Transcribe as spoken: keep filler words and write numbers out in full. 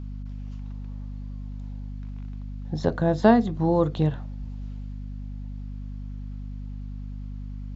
заказать бургер